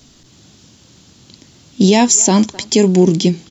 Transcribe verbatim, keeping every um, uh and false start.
я в санкт петербурге